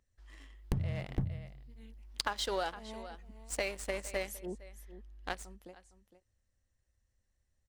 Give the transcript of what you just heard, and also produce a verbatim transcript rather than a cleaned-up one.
eh, eh, ayuda, ayuda. Sí, sí, sí. sí, sí, sí. As-